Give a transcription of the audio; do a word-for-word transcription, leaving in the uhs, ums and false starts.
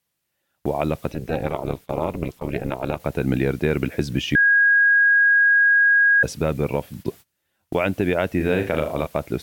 وعلقت الدائرة على القرار بالقول أن علاقة الملياردير بالحزب الشيوعي أسباب الرفض وعن تبعات ذلك على العلاقات